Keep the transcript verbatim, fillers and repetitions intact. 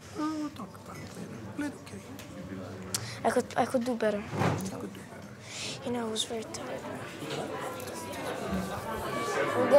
Oh, we'll talk about it later. Later, okay. I could, I could do better. You could do better. You know, I was very tired.